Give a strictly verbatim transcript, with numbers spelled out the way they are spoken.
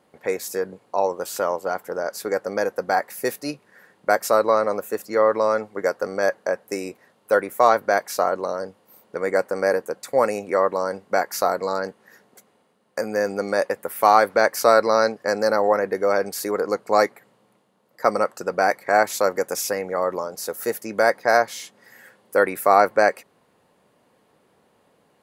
pasted all of the cells after that. So we got the met at the back fifty, backside line on the fifty yard line. We got the met at the thirty-five backside line. Then we got the met at the twenty yard line, backside line. And then the met at the five backside line. And then I wanted to go ahead and see what it looked like coming up to the back hash. So I've got the same yard line. So fifty back hash, thirty-five back